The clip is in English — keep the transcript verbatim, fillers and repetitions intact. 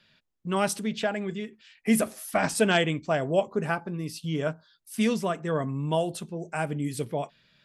Nice to be chatting with you. He's a fascinating player. What could happen this year feels like there are multiple avenues of what